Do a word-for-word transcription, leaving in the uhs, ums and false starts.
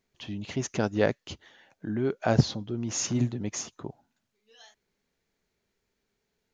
d'une crise cardiaque le à son domicile de Mexico.